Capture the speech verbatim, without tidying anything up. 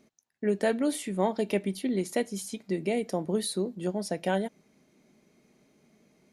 Le tableau suivant récapitule les statistiques de Gaëtan Brusseau durant sa carrière professionnelle.